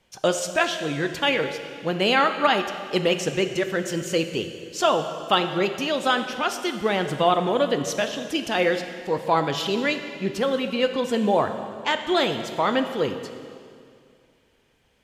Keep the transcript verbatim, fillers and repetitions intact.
especially your tires. When they aren't right, it makes a big difference in safety. So, find great deals on trusted brands of automotive and specialty tires for farm machinery, utility vehicles, and more at Blaine's Farm and Fleet.